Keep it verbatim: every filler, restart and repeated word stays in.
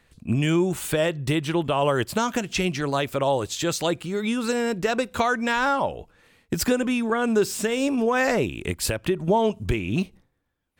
new Fed digital dollar. It's not going to change your life at all. It's just like you're using a debit card now. It's going to be run the same way, except it won't be.